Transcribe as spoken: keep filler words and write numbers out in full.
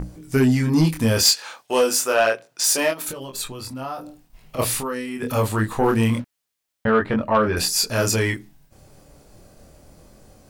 the uniqueness was that Sam Phillips was not afraid of recording American artists as a